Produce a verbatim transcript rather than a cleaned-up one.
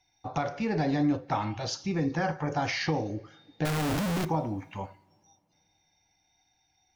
A partire dagli anni ottanta scrive e interpreta show per un pubblico adulto.